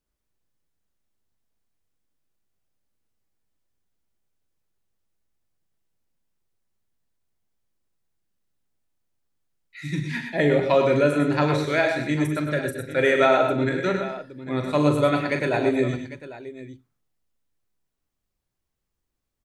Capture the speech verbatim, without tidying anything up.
ايوه حاضر، لازم نحوش شويه عشان دي نستمتع بالسفريه بقى قد ما نقدر، ونتخلص بقى من الحاجات اللي علينا دي.